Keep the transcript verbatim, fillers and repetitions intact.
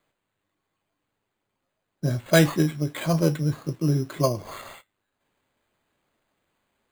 Their faces were covered with the blue cloth.